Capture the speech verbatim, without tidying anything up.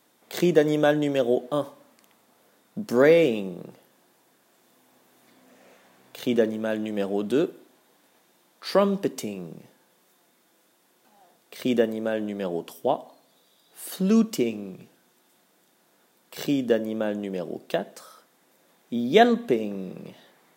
Cri d'animal numéro un. Braying. Cri d'animal numéro deux. Trumpeting. Cri d'animal numéro trois. Fluting. Cri d'animal numéro quatre. Yelping.